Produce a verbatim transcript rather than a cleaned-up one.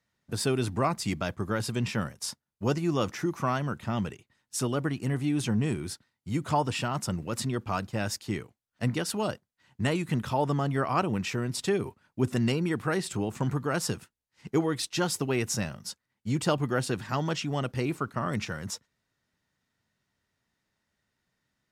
The episode is brought to you by Progressive Insurance. Whether you love true crime or comedy, celebrity interviews or news, you call the shots on what's in your podcast queue. And guess what? Now you can call them on your auto insurance too with the Name Your Price tool from Progressive. It works just the way it sounds. You tell Progressive how much you want to pay for car insurance.